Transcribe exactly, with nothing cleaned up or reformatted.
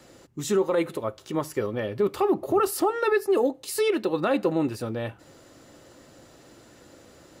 後ろから行くとか聞きますけどね。でも多分これそんな別に大きすぎるってことないと思うんですよね。